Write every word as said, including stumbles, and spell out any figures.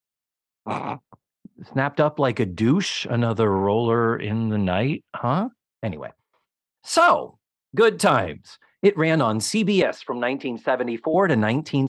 Snapped up like a douche, another roller in the night, huh? Anyway, so Good Times. It ran on C B S from nineteen seventy-four to nineteen